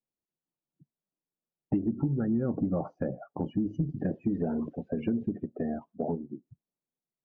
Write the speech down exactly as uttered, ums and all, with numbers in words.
Les époux Mayer divorcèrent quand celui-ci quitta Suzanne pour sa jeune secrétaire, Brandi.